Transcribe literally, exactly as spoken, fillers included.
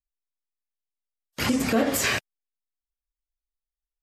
KitKat.